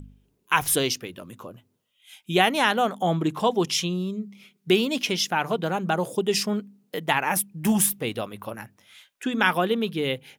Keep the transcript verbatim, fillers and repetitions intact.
افزایش پیدا میکنه. یعنی الان آمریکا و چین بین کشورها دارن برای خودشون در اصل دوست پیدا میکنن. توی مقاله میگه